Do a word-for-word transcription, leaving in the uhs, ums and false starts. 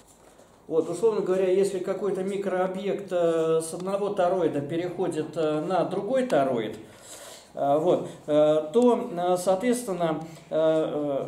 Вот, условно говоря, если какой-то микрообъект с одного тороида переходит на другой тороид, вот, то, соответственно,